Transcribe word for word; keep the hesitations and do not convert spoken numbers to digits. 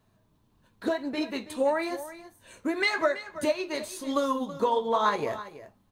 couldn't be victorious? Remember, David slew Goliath.